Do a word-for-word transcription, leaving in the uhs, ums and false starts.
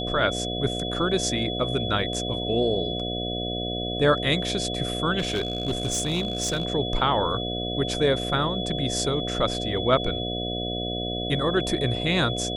press with the courtesy of the knights of old. They are anxious to furnish it with the same central power which they have found to be so trusty a weapon. In order to enhance